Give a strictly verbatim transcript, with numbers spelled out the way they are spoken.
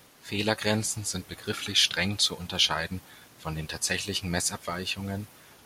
Fehlergrenzen sind begrifflich streng zu unterscheiden von den tatsächlichen Messabweichungen